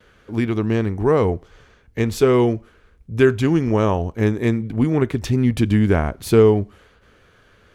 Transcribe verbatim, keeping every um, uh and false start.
lead other men and grow. And so they're doing well, and, and we want to continue to do that. So